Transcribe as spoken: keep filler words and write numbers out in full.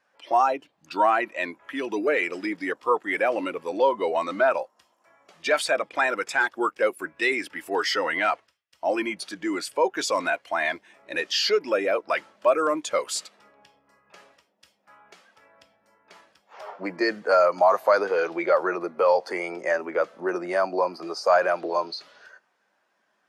applied, dried, and peeled away to leave the appropriate element of the logo on the metal. Jeff's had a plan of attack worked out for days before showing up. All he needs to do is focus on that plan, and it should lay out like butter on toast. We did uh, modify the hood. We got rid of the belting, and we got rid of the emblems and the side emblems.